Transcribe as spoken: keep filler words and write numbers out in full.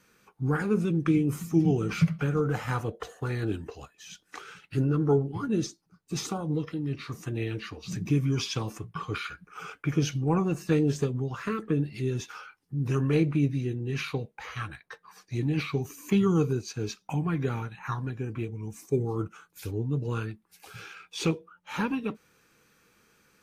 Rather than being foolish, better to have a plan in place. And number one is to start looking at your financials, to give yourself a cushion. Because one of the things that will happen is there may be the initial panic, the initial fear that says, oh my God, how am I going to be able to afford fill in the blank? So having a